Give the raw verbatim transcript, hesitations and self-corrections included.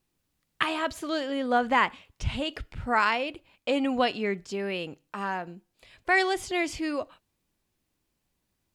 I absolutely love that. Take pride in what you're doing. Um, for our listeners who